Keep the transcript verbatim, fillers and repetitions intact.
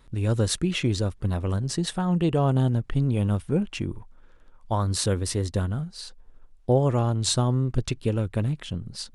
The other species of benevolence is founded on an opinion of virtue, on services done us, or on some particular connections.